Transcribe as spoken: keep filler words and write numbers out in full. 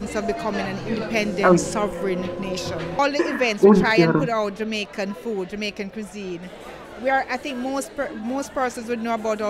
of becoming an independent, um, sovereign nation. All the events we try and put out Jamaican food, Jamaican cuisine. We are, I think most per, most persons would know about our